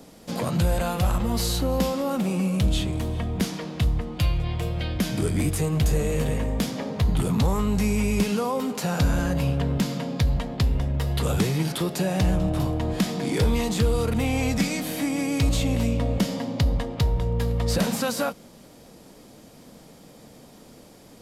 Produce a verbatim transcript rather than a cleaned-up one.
Quando eravamo solo amici, due vite intere, due mondi lontani. Tu avevi il tuo tempo, io i miei giorni difficili, senza sapere